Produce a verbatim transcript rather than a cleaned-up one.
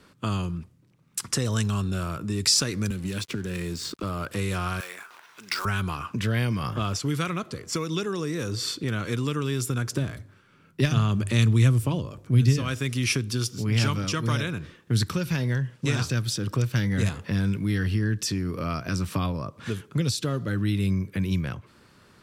um, tailing on the the excitement of yesterday's uh, A I drama. Drama. Uh, so we've had an update. So it literally is, you know, it literally is the next day. Yeah. Um, and we have a follow-up. We did. So I think you should just we jump a, jump right had, in. And, it was a cliffhanger, yeah. last episode, cliffhanger. Yeah. And we are here to, uh, as a follow-up. The, I'm going to start by reading an email.